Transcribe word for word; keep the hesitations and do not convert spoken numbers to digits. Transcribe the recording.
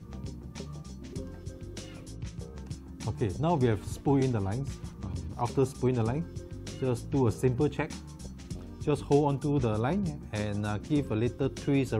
Okay, now we have spooled in the lines. After spooling the line, just do a simple check. Just hold on to the line and uh, give a little twist